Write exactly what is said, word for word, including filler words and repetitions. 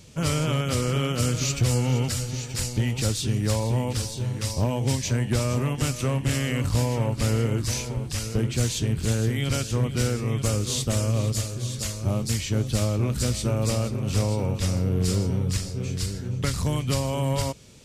تو بی کسی یام آغوش گرم تو میخوامش به کسی غیر تو دل بستن همیشه تلخ سرانجامش به خدا